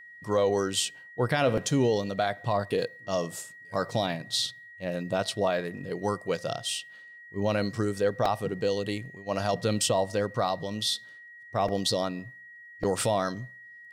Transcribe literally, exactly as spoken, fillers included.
growers. We're kind of a tool in the back pocket of yeah. our clients, and that's why they, they work with us. We want to improve their profitability. We want to help them solve their problems, problems on your farm.